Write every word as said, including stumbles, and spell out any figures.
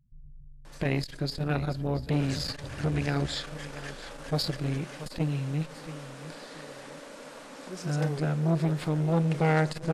space because then I'll have more bees coming out, possibly stinging me. And uh, moving from one bar to the